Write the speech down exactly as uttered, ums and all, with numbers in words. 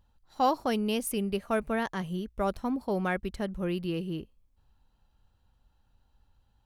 সসৈন্যে চীনদেশৰ পৰা আহি প্ৰথম সৌমাৰপীঠত ভৰি দিয়েহি